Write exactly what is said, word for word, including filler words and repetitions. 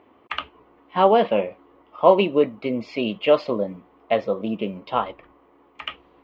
However, Hollywood didn't see Jocelyn as a leading type.